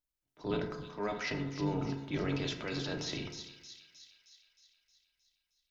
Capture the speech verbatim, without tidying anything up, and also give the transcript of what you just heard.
Political corruption boomed during his presidency.